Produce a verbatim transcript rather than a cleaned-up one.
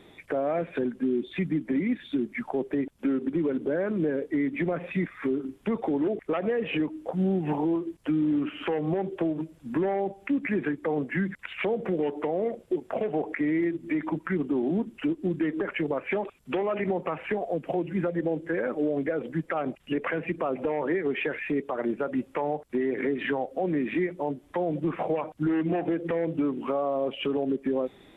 celle de Sidi Driss, du comté de Beni-Welben et du massif de Kolo. La neige couvre de son manteau blanc toutes les étendues sans pour autant provoquer des coupures de route ou des perturbations dans l'alimentation en produits alimentaires ou en gaz butane. Les principales denrées recherchées par les habitants des régions enneigées en temps de froid. Le mauvais temps devra, selon Météo